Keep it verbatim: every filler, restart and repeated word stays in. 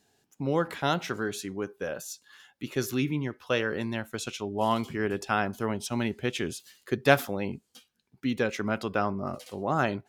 more controversy with this, because leaving your player in there for such a long period of time, throwing so many pitches, could definitely be detrimental down the, the line.